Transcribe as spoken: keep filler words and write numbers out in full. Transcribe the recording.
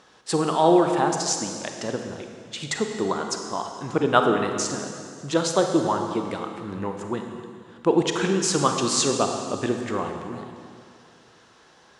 So when all were fast asleep at dead of night, she took the lad's cloth and put another in instead, just like the one he had got from the north wind, but which couldn't so much as serve up a bit of dry bread.